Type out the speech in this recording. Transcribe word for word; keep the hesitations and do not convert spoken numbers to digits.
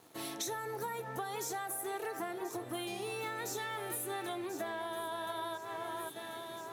Жан қайтпай жасырған құпия жан сырымда.